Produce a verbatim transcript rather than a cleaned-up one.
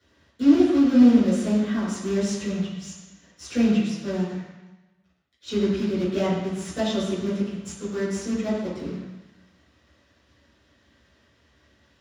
Even if we remain in the same house, we are strangers, strangers forever. She repeated again with special significance the words so dreadful to her.